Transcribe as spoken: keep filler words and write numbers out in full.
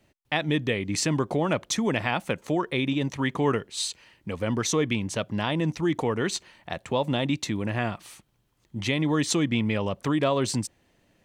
At midday, December corn up two and a half at four eighty and three quarters. November soybeans up nine and three quarters at twelve ninety-two and a half. January soybean meal up three dollars and